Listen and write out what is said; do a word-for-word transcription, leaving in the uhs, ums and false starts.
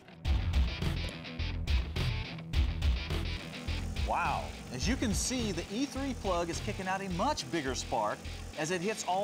Wow. As you can see, the E three plug is kicking out a much bigger spark as it hits all